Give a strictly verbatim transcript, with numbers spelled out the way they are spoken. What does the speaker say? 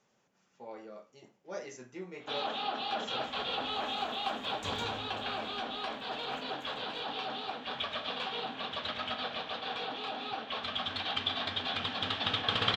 for your in what is a deal maker